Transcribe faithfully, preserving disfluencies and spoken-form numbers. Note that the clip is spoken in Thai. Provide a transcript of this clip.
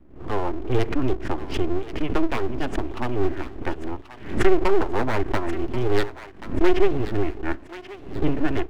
อิเล็กทรอนิกส์สองชิ้นที่ต้องการที่จะส่งข้อมูลหากันเนาะซึ่งต้องบอกว่า Wi-Fi ในที่นี้ไม่ใช่อินเทอร์เน็ตนะอินเทอร์เน็ต